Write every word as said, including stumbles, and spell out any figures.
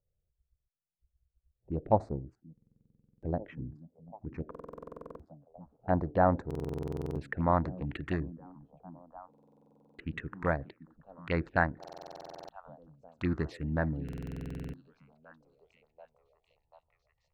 The apostles' collections, which are handed down to us as commanded them to do. He took bread, gave thanks. Do this in memory.